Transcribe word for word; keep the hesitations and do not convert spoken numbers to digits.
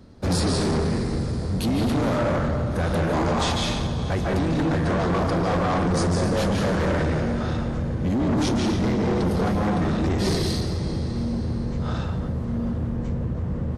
This is give her that watch. I think I draw a lot around this essential area. You should be able to find this.